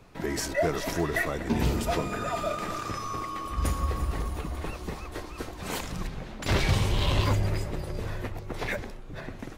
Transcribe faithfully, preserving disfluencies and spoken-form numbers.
Base is better fortified than Hitler's bunker.